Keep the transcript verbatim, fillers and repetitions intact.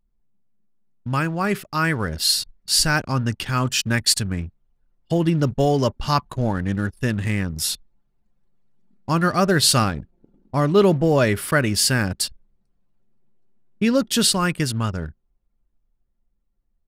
My wife Iris sat on the couch next to me, holding the bowl of popcorn in her thin hands. On her other side, our little boy Freddie sat. He looked just like his mother.